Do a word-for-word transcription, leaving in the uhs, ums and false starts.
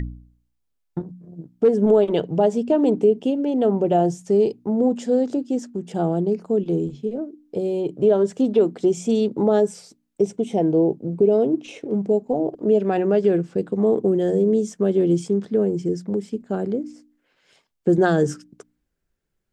Pues bueno, básicamente que me nombraste mucho de lo que escuchaba en el colegio. Eh, digamos que yo crecí más escuchando grunge un poco. Mi hermano mayor fue como una de mis mayores influencias musicales. Pues nada,